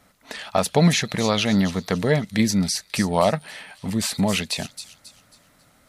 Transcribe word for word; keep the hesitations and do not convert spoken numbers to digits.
А с помощью приложения вэ тэ бэ Business кью ар вы сможете